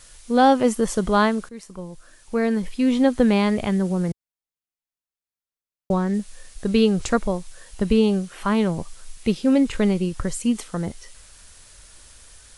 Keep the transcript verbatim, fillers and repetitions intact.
Love is the sublime crucible, wherein the fusion of the man and the woman. One, the being triple, the being final, the human trinity proceeds from it.